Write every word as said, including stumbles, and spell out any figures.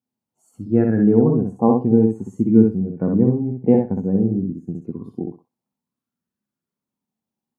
Сьерра-Леоне сталкивается с серьезными проблемами при оказании медицинских услуг.